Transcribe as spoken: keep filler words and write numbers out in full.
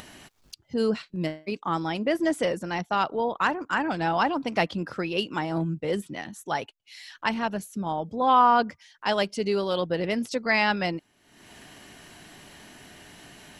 who married online businesses. And I thought, well, I don't, I don't know. I don't think I can create my own business. Like, I have a small blog. I like to do a little bit of Instagram, and